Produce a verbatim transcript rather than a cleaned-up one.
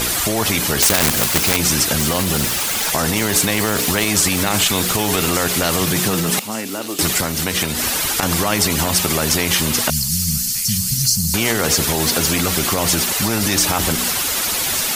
forty percent of the cases in London. Our nearest neighbour raised the national COVID alert level because of high levels of transmission and rising hospitalisations. Here, I suppose, as we look across it, will this happen?